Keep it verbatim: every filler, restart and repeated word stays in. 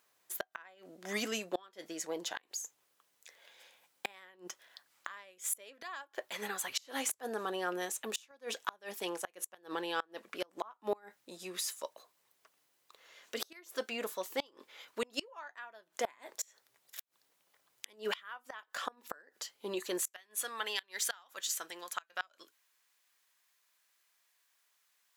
I really wanted these wind chimes. And I saved up, and then I was like, should I spend the money on this? I'm sure there's other things I could spend the money on that would be a lot more useful. But here's the beautiful thing. When you are out of debt, and you have that comfort, and you can spend some money on yourself, which is something we'll talk about